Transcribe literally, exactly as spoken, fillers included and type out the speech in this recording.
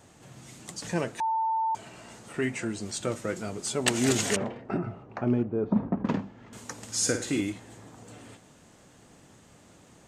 it's kind of creatures and stuff right now, but several years ago I made this settee